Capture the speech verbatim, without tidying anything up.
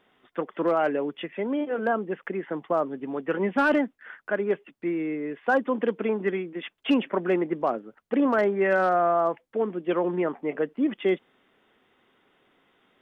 structurale U C F M, le-am descris în planul de modernizare, care este pe site-ul întreprinderii, deci cinci probleme de bază. Prima e fondul de rulment negativ, ceea